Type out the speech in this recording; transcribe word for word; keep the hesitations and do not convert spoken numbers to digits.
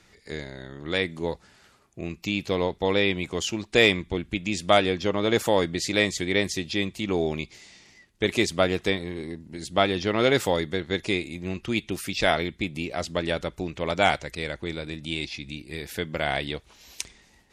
Eh, leggo un titolo polemico sul Tempo: il P D sbaglia il giorno delle foibe, silenzio di Renzi e Gentiloni. Perché sbaglia, te- sbaglia il giorno delle foibe? Perché in un tweet ufficiale il P D ha sbagliato appunto la data, che era quella del dieci di eh, febbraio.